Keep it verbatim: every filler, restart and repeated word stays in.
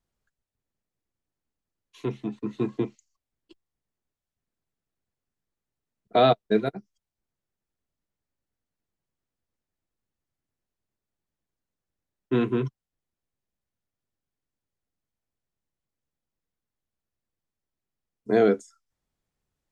Aa, neden? Hı hı. Evet.